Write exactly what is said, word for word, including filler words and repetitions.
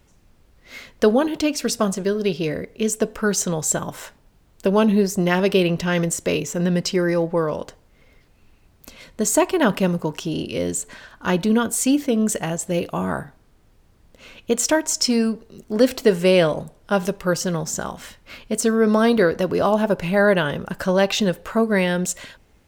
The one who takes responsibility here is the personal self, the one who's navigating time and space and the material world. The second alchemical key is, I do not see things as they are. It starts to lift the veil of the personal self. It's a reminder that we all have a paradigm, a collection of programs,